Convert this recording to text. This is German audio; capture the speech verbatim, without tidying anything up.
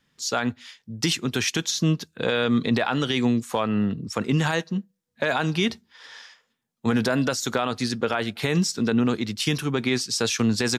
sozusagen dich unterstützend ähm, in der Anregung von, von Inhalten äh, angeht. Und wenn du dann das sogar noch diese Bereiche kennst und dann nur noch editieren drüber gehst, ist das schon sehr, sehr